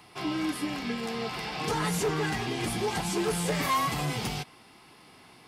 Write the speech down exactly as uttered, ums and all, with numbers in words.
losing me. But your brain is what you say.